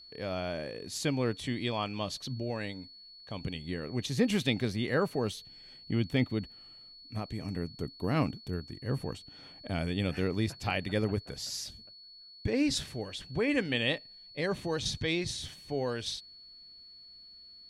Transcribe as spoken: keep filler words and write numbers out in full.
uh, similar to Elon Musk's Boring Company gear, which is interesting because the Air Force, you would think, would not be under the ground. They're the Air Force. Uh, you know, they're at least tied together with the Space Force. Wait a minute. Air Force, Space Force.